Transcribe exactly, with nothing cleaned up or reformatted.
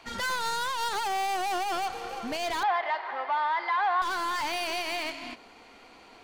तो मेरा रखवाला है।